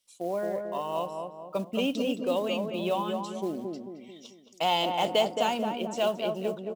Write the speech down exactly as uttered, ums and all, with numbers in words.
four of completely going beyond food. And at that time itself, it looked